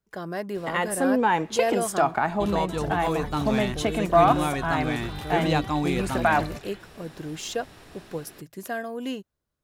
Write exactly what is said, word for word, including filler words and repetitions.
Add some of my chicken stock. I homemade, I homemade chicken broth. I'm, and we use about